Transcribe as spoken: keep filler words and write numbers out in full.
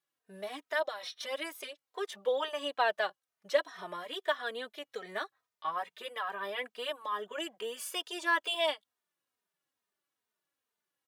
मैं तब आश्चर्य से कुछ बोल नहीं पाता जब हमारी कहानियों की तुलना आर.के. नारायण के मालगुडी डेज़ से की जाती है।